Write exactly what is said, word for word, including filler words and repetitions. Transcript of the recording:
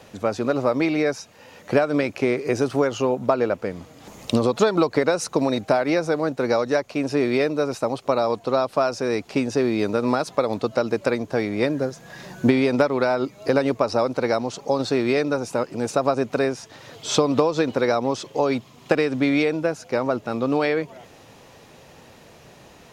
Satisfacción de las familias, créanme que ese esfuerzo vale la pena. Nosotros en Bloqueras Comunitarias hemos entregado ya quince viviendas, estamos para otra fase de quince viviendas más, para un total de treinta viviendas. Vivienda rural, el año pasado entregamos once viviendas, en esta fase tres son doce, entregamos hoy tres viviendas, quedan faltando nueve.